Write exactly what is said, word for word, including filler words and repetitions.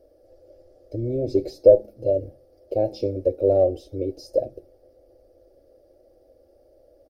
The music stopped then, catching the clown's mid-step.